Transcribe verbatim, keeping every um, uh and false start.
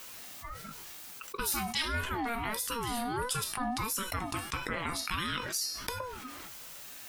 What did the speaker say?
Los antiguos romanos tenían muchos puntos de contacto con los griegos.